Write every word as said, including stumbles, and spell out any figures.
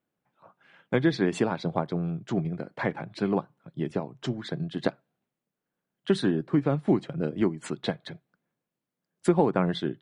啊，那这是希腊神话中著名的泰坦之乱，也叫诸神之战。这是推翻父权的又一次战争。最后当然是